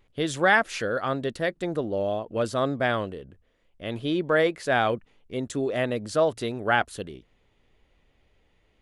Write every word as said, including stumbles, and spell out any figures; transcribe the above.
His rapture on detecting the law was unbounded, and he breaks out into an exulting rhapsody.